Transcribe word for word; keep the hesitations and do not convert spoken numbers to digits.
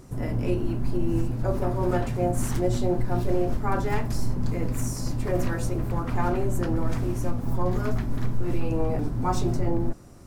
an A E P Oklahoma Transmission Company project. It's traversing four counties in northeast Oklahoma, including Washington,